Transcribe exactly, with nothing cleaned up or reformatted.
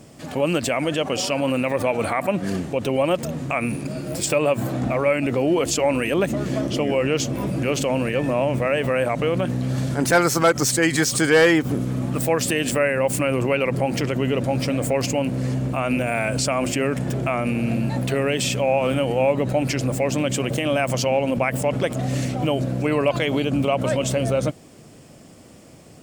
To win the championship is something I never thought would happen, mm. but to win it and to still have a round to go, it's unreal. Like. So we're just just unreal now. Very, very happy with it. And tell us about the stages today. The first stage very rough now. There was a lot of punctures. Like we got a puncture in the first one, and uh, Sam Stewart and Tourish, all you know, all got punctures in the first one. Like so, they kind of left us all on the back foot. Like you know, we were lucky we didn't drop as much time as this.